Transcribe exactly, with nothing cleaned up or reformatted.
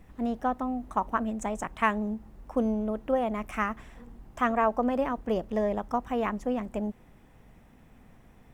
อันนี้ก็ต้องขอความเห็นใจจากทางคุณนุชด้วยนะคะทางเราก็ไม่ได้เอาเปรียบเลยแล้วก็พยายามช่วยอย่างเต็ม